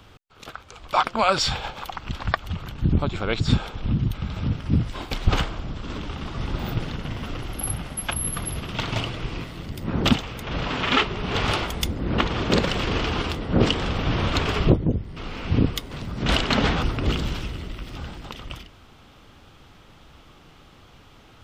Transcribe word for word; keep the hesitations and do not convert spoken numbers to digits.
Packen wir es. Halt, ich fahr rechts.